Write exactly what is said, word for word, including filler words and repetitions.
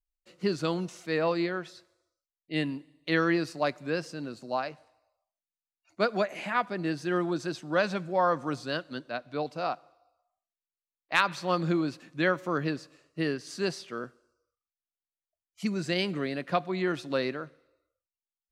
his own failures in areas like this in his life. But what happened is there was this reservoir of resentment that built up. Absalom, who was there for his, his sister, he was angry, and a couple years later,